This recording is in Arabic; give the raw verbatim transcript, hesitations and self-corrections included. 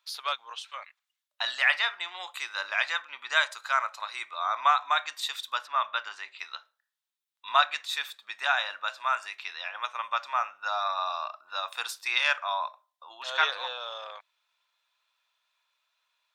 سباق بروسبان. اللي عجبني مو كذا، اللي عجبني بدايته كانت رهيبة. ما ما قد شفت باتمان بدأ زي كذا، ما قد شفت بداية الباتمان زي كذا. يعني مثلا باتمان ذا ذا فيرست يير أو وش كان